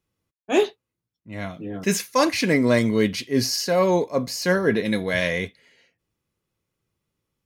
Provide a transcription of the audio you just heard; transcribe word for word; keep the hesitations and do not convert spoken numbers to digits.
Right? Yeah. yeah. This functioning language is so absurd in a way.